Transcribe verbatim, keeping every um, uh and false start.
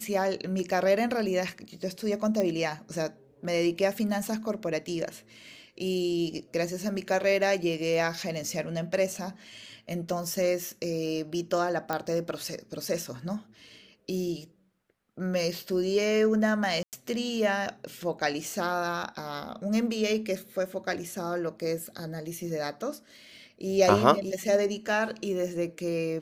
mi carrera en realidad, es que yo estudié contabilidad, o sea, me dediqué a finanzas corporativas y gracias a mi carrera llegué a gerenciar una empresa, entonces eh, vi toda la parte de proce- procesos, ¿no? Y me estudié una maestría focalizada a un M B A que fue focalizado a lo que es análisis de datos y ahí me Ajá. empecé a dedicar y desde que